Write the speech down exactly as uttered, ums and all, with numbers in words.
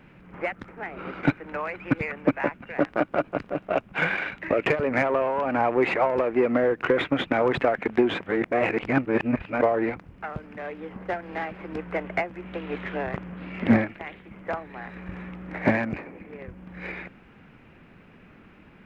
Jet plane. It's the noise you hear in the background. Well, tell him hello, and I wish all of you a Merry Christmas, and I wish I could do some very bad again business for you. Oh, no, you're so nice, and you've done everything you could. And, thank you so much. And